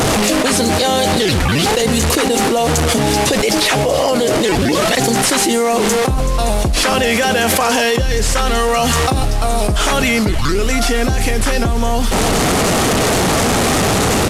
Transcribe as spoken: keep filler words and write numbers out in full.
with some young niggas. Babies quick to blow. Put that chopper on the nigga. Make them Tootsie Roll. Shawty got that fire, hey, yeah, it's on the road. All these niggas really chin, I can't take no more.